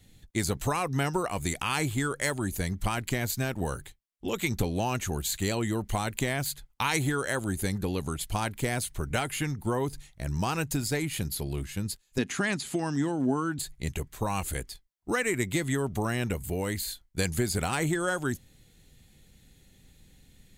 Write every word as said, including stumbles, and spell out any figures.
is a proud member of the I Hear Everything Podcast Network. Looking to launch or scale your podcast? I Hear Everything delivers podcast production, growth, and monetization solutions that transform your words into profit. Ready to give your brand a voice? Then visit I Hear Everything.